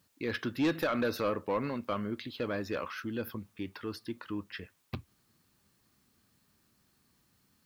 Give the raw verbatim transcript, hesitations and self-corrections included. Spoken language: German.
Er studierte an der Sorbonne und war möglicherweise auch Schüler von Petrus de Cruce.